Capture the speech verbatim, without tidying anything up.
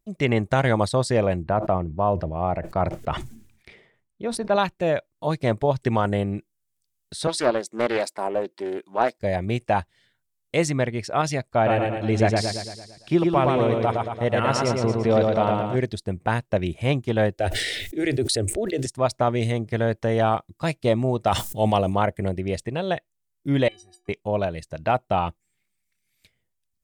LinkedInin tarjoama sosiaalinen data on valtava aarrekartta. Jos sitä lähtee oikein pohtimaan, niin sosiaalisesta mediasta löytyy vaikka ja mitä. Esimerkiksi asiakkaiden lisäksi kilpailijoita, heidän asiantuntijoitaan, yritysten päättäviä henkilöitä, yrityksen budjetista vastaavia henkilöitä ja kaikkea muuta omalle markkinointiviestinnälle yleisesti oleellista dataa.